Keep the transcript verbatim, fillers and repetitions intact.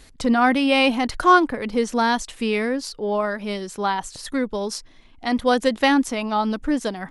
Thénardier had conquered his last fears or his last scruples, and was advancing on the prisoner.